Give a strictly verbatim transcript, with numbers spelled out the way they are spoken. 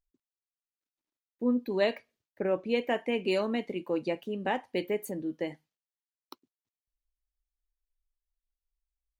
Puntuek propietate geometriko jakin bat betetzen dute.